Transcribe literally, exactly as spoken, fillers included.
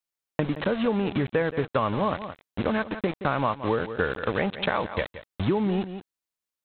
And because you'll meet your therapist online, you don't have to take time off work or arrange childcare. You'll meet